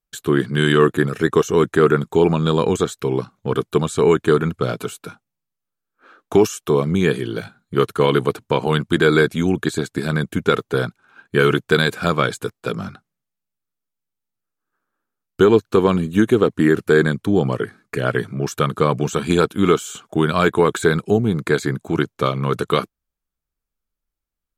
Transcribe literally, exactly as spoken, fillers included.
istui New Yorkin rikosoikeuden kolmannella osastolla odottamassa oikeuden päätöstä. Kostoa miehille, jotka olivat pahoinpidelleet julkisesti hänen tytärtään ja yrittäneet häväistä tämän. Pelottavan jykeväpiirteinen tuomari kääri mustan kaapunsa hihat ylös kuin aikoakseen omin käsin kurittaa noita kahta.